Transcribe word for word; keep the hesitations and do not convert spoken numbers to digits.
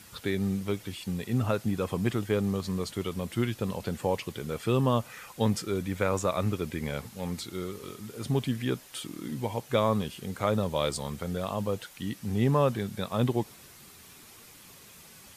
den wirklichen Inhalten, die da vermittelt werden müssen. Das tötet natürlich dann auch den Fortschritt in der Firma und äh, diverse andere Dinge. Und äh, es motiviert überhaupt gar nicht, in keiner Weise. Und wenn der Arbeitnehmer den, den Eindruck